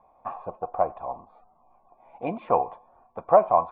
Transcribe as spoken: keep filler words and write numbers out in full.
of the protons. In short, the protons